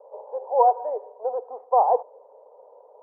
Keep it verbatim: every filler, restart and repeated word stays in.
C'est trop assez, ne me touche pas.